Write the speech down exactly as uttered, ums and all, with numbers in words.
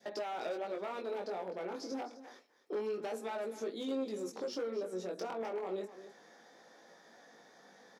da lange war und dann hat er auch übernachtet hat. Und das war dann für ihn dieses Kuscheln, dass ich halt da war noch nicht.